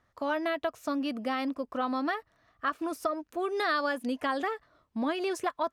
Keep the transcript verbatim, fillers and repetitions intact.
कर्नाटक सङ्गीत गायनको क्रममा आफ्नो सम्पूर्ण आवाज निकाल्दा मैले उसलाई